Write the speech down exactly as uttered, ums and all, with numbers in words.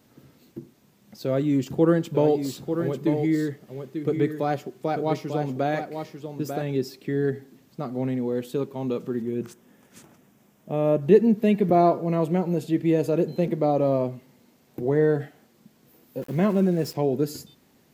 So I used quarter inch bolts. So I, used quarter I went inch through bolts. here. I went through put here. big flash, flat put washers big flash, on the back. Washers on the this back. thing is secure. It's not going anywhere. Siliconed up pretty good. Uh, didn't think about when I was mounting this G P S. I didn't think about uh, where uh, mounting in this hole. This